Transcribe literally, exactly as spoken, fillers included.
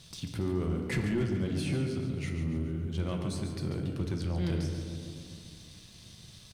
petit peu euh, curieuse et malicieuse. Je, j'avais un peu cette euh, hypothèse-là en mmh. tête.